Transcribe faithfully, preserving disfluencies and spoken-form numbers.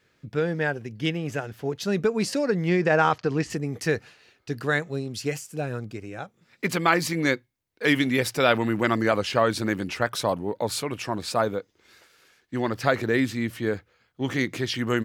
boom out of the Guineas, unfortunately. But we sort of knew that after listening to, to Grant Williams yesterday on Giddy Up. It's amazing that even yesterday when we went on the other shows and even Trackside, I was sort of trying to say that you want to take it easy if you're looking at Keshy Boom